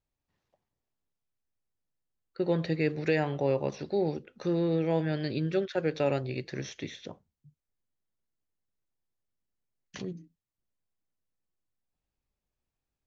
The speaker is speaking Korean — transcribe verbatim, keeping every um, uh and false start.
그건 되게 무례한 거여가지고, 그러면은 인종차별자라는 얘기 들을 수도 있어. 음,